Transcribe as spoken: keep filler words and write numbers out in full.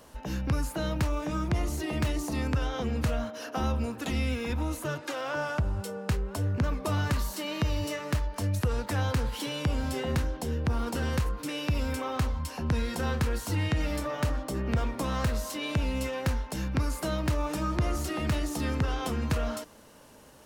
Мы с тобою вместе, вместе до утра, а внутри пустота. На баре синее, в стаканах химия падает мимо, ты так красива. На баре синее, мы с тобою вместе, вместе до утра.